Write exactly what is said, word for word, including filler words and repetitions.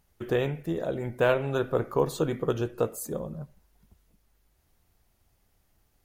utenti all'interno del percorso di progettazione.